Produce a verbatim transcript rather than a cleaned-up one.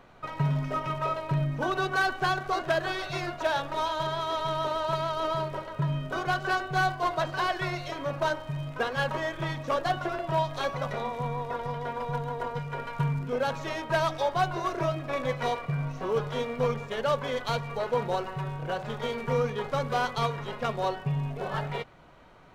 حدود سر تو سر این جمال درخشنده با مشعل علم و فن زنظیری چادر چون مؤسسات درخشیده آمد و رند نقاب شد این ملک سرابی از باب و مال رسید این گل لیسان و اوج کمال